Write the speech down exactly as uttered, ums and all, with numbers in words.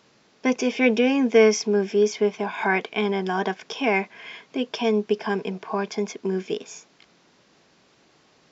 But if you're doing these movies with your heart and a lot of care, they can become important movies.